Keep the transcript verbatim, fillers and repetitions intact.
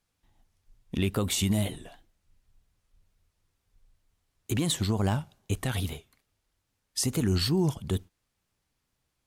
Les coccinelles. Eh bien, ce jour-là est arrivé. C'était le jour de